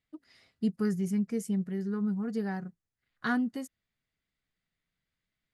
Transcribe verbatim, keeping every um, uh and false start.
y pues dicen que siempre es lo mejor llegar antes